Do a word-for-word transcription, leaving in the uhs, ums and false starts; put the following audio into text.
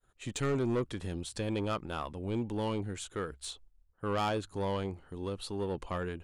She turned and looked at him, standing up now, the wind blowing her skirts, her eyes glowing, her lips a little parted,